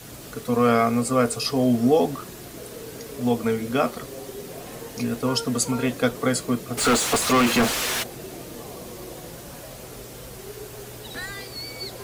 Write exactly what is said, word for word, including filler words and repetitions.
которое называется шоу-влог, влог-навигатор, для того, чтобы смотреть, как происходит процесс постройки